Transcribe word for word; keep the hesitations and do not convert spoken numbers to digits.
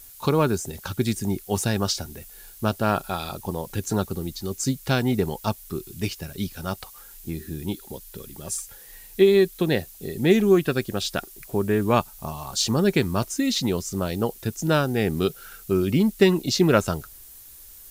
これはですね、確実に抑えましたんで、また、この哲学の道のツイッターにでもアップできたらいいかなというふうに思っております。えー、っとね、メールをいただきました。これは、島根県松江市にお住まいの鉄ナーネーム、林天石村さん